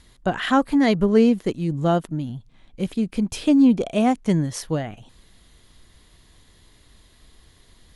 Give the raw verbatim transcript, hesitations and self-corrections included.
But how can I believe that you love me if you continue to act in this way?